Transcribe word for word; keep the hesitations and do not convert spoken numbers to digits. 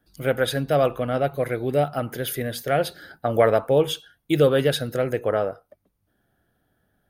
Representa balconada correguda amb tres finestrals amb guardapols i dovella central decorada.